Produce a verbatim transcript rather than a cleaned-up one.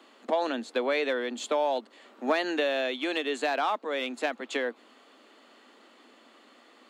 components, the way they're installed, when the unit is at operating temperature,